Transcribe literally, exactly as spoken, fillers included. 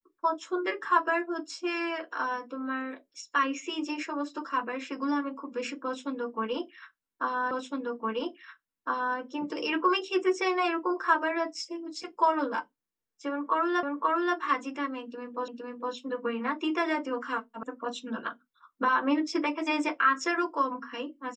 পছন্দের খাবার হচ্ছে আ তোমার স্পাইসি যে সমস্ত খাবার সেগুলো আমি খুব বেশি পছন্দ করি। আ পছন্দ করি। আ কিন্তু এরকমই খেতে চাই না এরকম খাবার আছে হচ্ছে করলা। যেমন করলা যেমন করলা ভাজিটা আমি একদমই প একদমই পছন্দ করি না। তিতা জাতীয় খাবার পছন্দ না। বা আমি হচ্ছে দেখা যায় যে আচারও কম খাই।